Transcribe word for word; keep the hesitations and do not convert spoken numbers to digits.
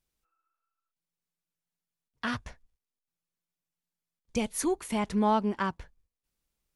Ab. Der Zug fährt morgen ab.